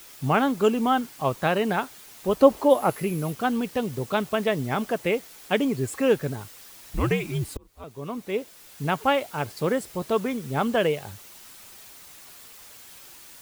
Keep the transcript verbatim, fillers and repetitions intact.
ᱢᱟᱲᱟᱝ ᱜᱟᱹᱞᱤᱢᱟᱱ ᱟᱣᱛᱟ ᱨᱮᱱᱟᱜ ᱯᱚᱛᱚᱵ ᱠᱚ ᱟᱹᱠᱷᱨᱤᱧ ᱱᱚᱝᱠᱟᱱ ᱢᱤᱫᱴᱟᱝ ᱫᱚᱠᱟᱱ ᱯᱟᱸᱡᱟ ᱧᱟᱢ ᱠᱟᱛᱮ ᱟᱹᱰᱤᱧ ᱨᱟᱹᱥᱠᱟᱹ ᱟᱠᱟᱱᱟ ᱾ ᱱᱚᱰᱮ ᱤᱧ ᱥᱚᱨᱯᱷᱟ ᱜᱚᱱᱚᱝ ᱛᱮ ᱱᱟᱯᱟᱭ ᱟᱨ ᱥᱚᱨᱮᱥ ᱯᱚᱛᱚᱵ ᱤᱧ ᱧᱟᱢ ᱫᱟᱲᱮᱭᱟᱜᱼᱟ ᱾